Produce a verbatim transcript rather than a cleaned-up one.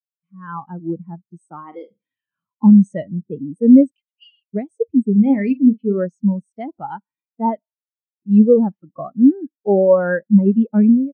how I would have decided on certain things. And there's recipes in there, even if you're a small stepper, that you will have forgotten or maybe only a